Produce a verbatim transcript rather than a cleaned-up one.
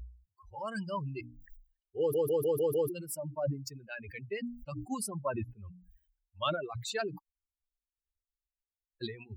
ఘోరంగా ఉంది. ఓ సంపాదించిన దానికంటే తక్కువ సంపాదిస్తున్నాం. మన లక్ష్యాలు లేము.